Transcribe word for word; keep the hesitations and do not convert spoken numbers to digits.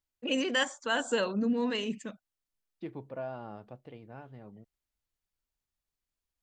Depende da situação, no momento. Tipo, pra, pra treinar, né? Algum...